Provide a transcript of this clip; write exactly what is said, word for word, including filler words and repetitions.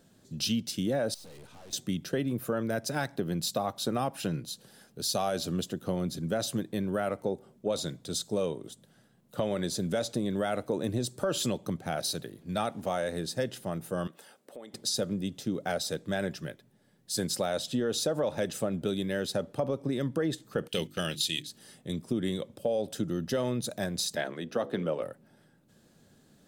G T S, a high-speed trading firm that's active in stocks and options. The size of Mister Cohen's investment in Radical wasn't disclosed. Cohen is investing in Radical in his personal capacity, not via his hedge fund firm, Point seventy-two Asset Management. Since last year, several hedge fund billionaires have publicly embraced cryptocurrencies, including Paul Tudor Jones and Stanley Druckenmiller.